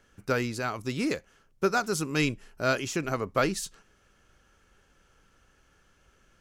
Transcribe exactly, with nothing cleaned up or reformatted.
days out of the year. But that doesn't mean uh, he shouldn't have a base.